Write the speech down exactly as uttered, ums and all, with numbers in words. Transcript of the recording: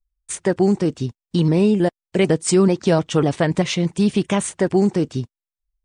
st punto it, email, redazione chiocciola fantascientificast punto it.